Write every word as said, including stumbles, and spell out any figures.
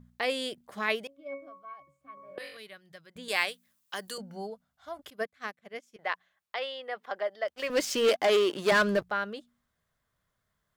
ꯑꯩ ꯈ꯭ꯋꯥꯏꯗꯒꯤ ꯑꯐꯕ ꯁꯥꯟꯅꯔꯣꯏ ꯑꯣꯏꯔꯝꯗꯕꯗꯤ ꯌꯥꯏ, ꯑꯗꯨꯕꯨ ꯍꯧꯈꯤꯕ ꯊꯥ ꯈꯔꯁꯤꯗ ꯑꯩꯅ ꯐꯒꯠꯂꯛꯂꯤꯕꯁꯤ ꯑꯩ ꯌꯥꯝꯅ ꯄꯥꯝꯃꯤ꯫